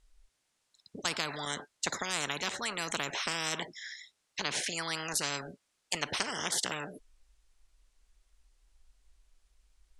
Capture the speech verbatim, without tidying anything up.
like I want to cry. And I definitely know that I've had kind of feelings of, in the past, of